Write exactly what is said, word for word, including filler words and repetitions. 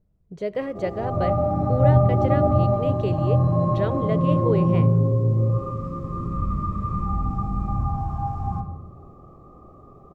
जगह जगह पर कूड़ा कचरा फेंकने के लिए ड्रम लगे हुए हैं।